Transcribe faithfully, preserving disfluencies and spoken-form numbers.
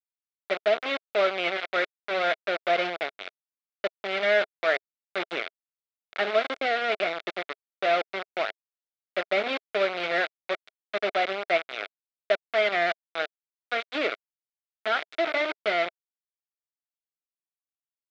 The venue foreman worked for the wedding venue. The planner worked for you. I'm going to tell you again because it's so important. The venue coordinator worked for the wedding venue. The planner worked for you. Not to mention